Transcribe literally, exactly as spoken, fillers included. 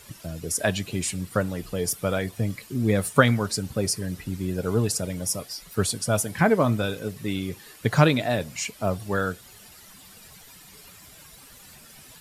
uh, this education-friendly place. But I think we have frameworks in place here in P V that are really setting us up for success and kind of on the the, the cutting edge of where